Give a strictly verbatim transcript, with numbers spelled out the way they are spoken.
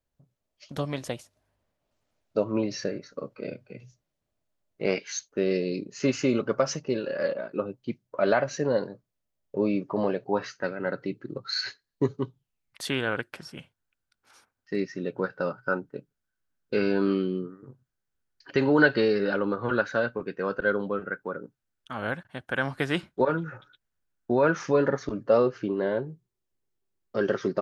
dos mil seis. dos mil seis, ok, ok. Este, sí, sí, lo que pasa es que eh, los equipos, al Arsenal, uy, cómo le cuesta ganar títulos. Sí, la verdad que sí. Sí, sí, le cuesta bastante. Em, Tengo una que a lo mejor la sabes porque te va a traer un buen recuerdo. A ver, esperemos que sí. ¿Cuál, cuál fue el resultado final, o el resultado